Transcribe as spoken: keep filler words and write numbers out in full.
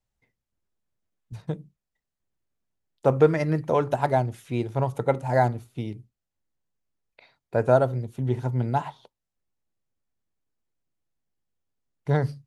طب بما ان انت قلت حاجة عن الفيل، فانا افتكرت حاجة عن الفيل. انت تعرف ان الفيل بيخاف من النحل؟